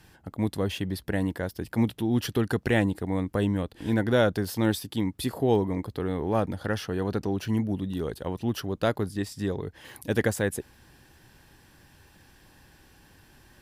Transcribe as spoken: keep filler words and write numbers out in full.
а кому-то вообще без пряника оставить. Кому-то лучше только пряником, и он поймет. Иногда ты становишься таким психологом, который, ладно, хорошо, я вот это лучше не буду делать, а вот лучше вот так вот здесь сделаю. Это касается